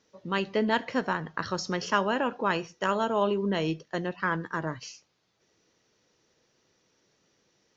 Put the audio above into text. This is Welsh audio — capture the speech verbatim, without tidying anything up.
mai dyna'r cyfan achos mae llawer o'r gwaith dal ar ôl i'w wneud yn y rhan arall.